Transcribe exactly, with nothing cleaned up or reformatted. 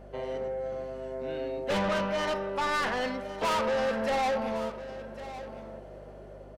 They were gonna find for her dead.